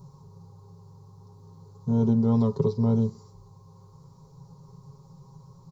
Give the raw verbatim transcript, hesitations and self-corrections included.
ребенок розмари